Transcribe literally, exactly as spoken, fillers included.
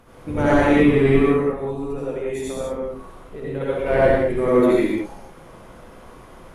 Humanity delivered proposals are based on interactive technology.